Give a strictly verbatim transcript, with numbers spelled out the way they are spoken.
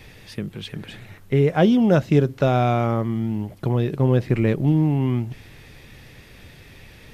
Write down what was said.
Siempre, siempre. Eh, hay una cierta, ¿cómo, cómo decirle? Un...